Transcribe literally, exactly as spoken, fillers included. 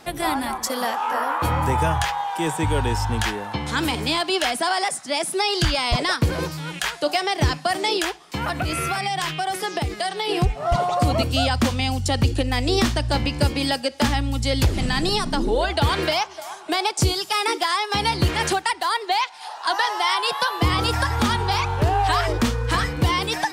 गाना चलाता। देखा कैसे का ड्रेस नहीं किया। हाँ मैंने अभी वैसा वाला स्ट्रेस नहीं लिया है ना, तो क्या मैं रैपर नहीं हूँ और डिस वाले रैपरों से बेटर नहीं हूँ। खुद की आंखों में ऊंचा दिखना नहीं आता, कभी कभी लगता है मुझे लिखना नहीं आता। होल्ड ऑन बे, मैंने चिल कहना गाया, मैंने लिखा छोटा डॉन बे। अबे मैं नहीं तो मैं नहीं तो